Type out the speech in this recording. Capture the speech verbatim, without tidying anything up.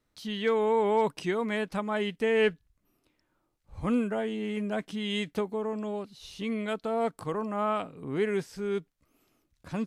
地上を清めたまいて、本来なきところの新型コロナウイルス感